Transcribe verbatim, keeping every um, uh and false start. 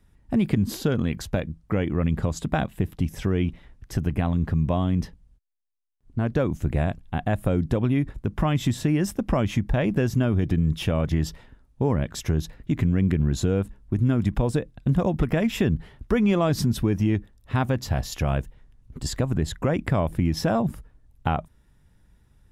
And you can certainly expect great running cost, about fifty-three to the gallon combined. Now don't forget, at F O W, the price you see is the price you pay. There's no hidden charges or extras. You can ring and reserve with no deposit and no obligation. Bring your licence with you, have a test drive, discover this great car for yourself at